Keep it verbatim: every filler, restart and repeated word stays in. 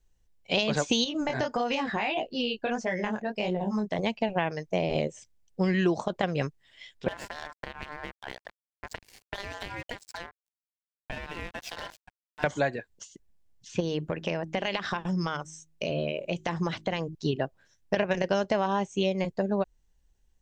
O Eh, sea, sí, me ah, tocó viajar y conocer la- lo que es las montañas, que realmente es un lujo también. la playa. S- Sí, porque te relajas más, eh, estás más tranquilo. De repente cuando te vas así en estos lugares